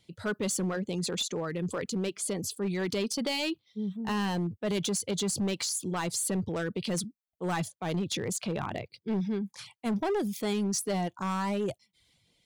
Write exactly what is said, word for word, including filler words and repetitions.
purpose and where things are stored and for it to make sense for your day to day. Um, but it just, it just makes life simpler because life by nature is chaotic. Mm-hmm. And one of the things that I